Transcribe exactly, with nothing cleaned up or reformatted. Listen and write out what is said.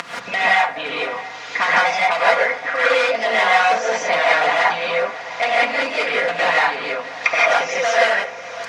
map view, contact hover, create an analysis and map view, and configure the map view. That's it.